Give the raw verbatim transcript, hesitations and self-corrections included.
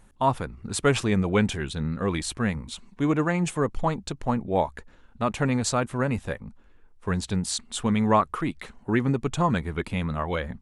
Often, especially in the winters and early springs, we would arrange for a point-to-point walk, not turning aside for anything. For instance, swimming Rock Creek, or even the Potomac if it came in our way.